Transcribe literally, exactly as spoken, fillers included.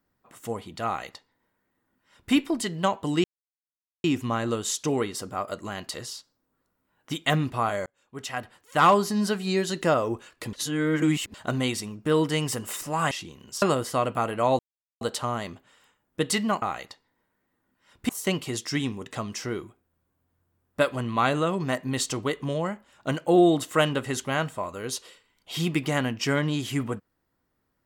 before he died. People did not believe Milo's stories about Atlantis, the empire which had thousands of years ago constructed amazing buildings and flying machines. Milo thought about it all the time, but did not hide. People think his dream would come true. But when Milo met Mister Whitmore, an old friend of his grandfather's, he began a journey he would